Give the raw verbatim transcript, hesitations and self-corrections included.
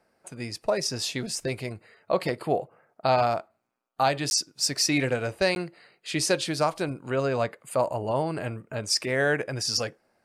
to these places, she was thinking, okay, cool. Uh, I just succeeded at a thing. She said she was often really like felt alone and, and scared. And this is like